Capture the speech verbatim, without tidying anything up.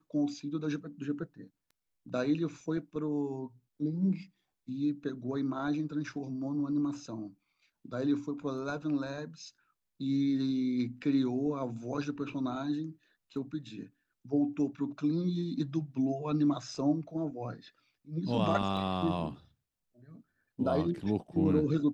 com o auxílio da G P, do G P T. Daí ele foi para o Kling e pegou a imagem e transformou numa animação. Daí ele foi para o Eleven Labs e criou a voz do personagem que eu pedi. Voltou para o Kling e dublou a animação com a voz. Nisso, Uau! Daí Uau, ele que loucura. O